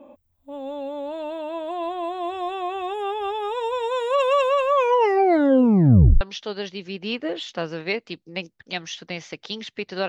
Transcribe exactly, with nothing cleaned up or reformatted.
Estamos todas divididas, estás a ver? Tipo, nem que ponhamos tudo em saquinhos, pitador